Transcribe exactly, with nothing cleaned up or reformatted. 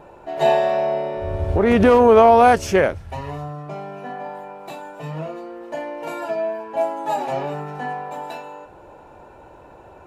What are you doing with all that shit?